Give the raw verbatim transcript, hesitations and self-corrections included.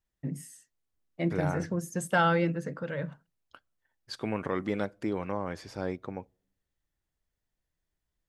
Entonces Claro. justo estaba viendo ese correo. Es como un rol bien activo, ¿no? A veces hay como